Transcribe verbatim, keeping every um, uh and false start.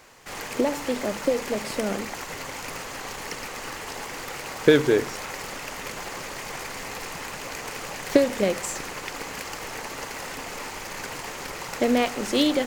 Lass dich auf Filflex hören. Filflex. Filflex. Bemerken Sie, dass